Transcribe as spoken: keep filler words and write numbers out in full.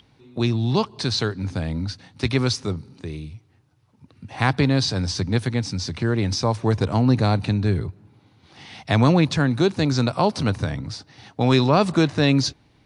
We look to certain things to give us the, the happiness and the significance and security and self-worth that only God can do. And when we turn good things into ultimate things, when we love good things